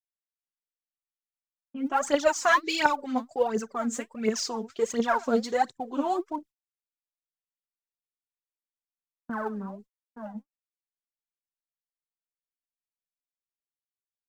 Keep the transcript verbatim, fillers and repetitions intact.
Então você já sabia alguma coisa quando você começou, porque você já foi direto pro grupo? Ah, não. Ah,